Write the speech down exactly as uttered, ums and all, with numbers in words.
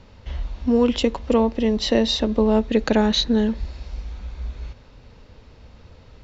мультик про принцесса была прекрасная